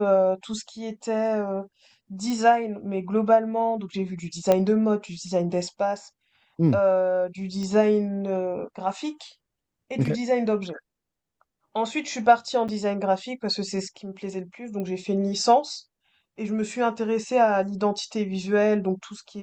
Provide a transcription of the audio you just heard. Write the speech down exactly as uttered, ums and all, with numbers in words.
euh, tout ce qui était euh, design, mais globalement, donc j'ai vu du design de mode, du design d'espace, Hmm. euh, du design euh, graphique et du Ok. design d'objets. Ensuite, je suis partie en design graphique parce que c'est ce qui me plaisait le plus, donc j'ai fait une licence et je me suis intéressée à l'identité visuelle, donc tout ce qui